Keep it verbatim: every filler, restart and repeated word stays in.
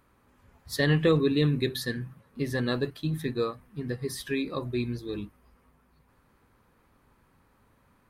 Senator William Gibson is another key figure in the history of Beamsville.